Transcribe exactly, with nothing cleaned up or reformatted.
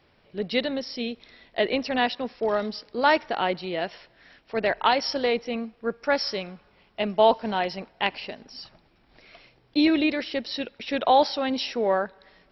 legitimacy at international forums like the I G F for their isolating, repressing and balkanizing actions. E U leadership should, should also ensure